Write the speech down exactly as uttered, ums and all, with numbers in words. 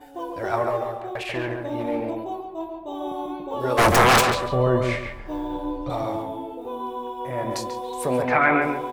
They're out on pressure, eating really delicious forage. Uh, and from the time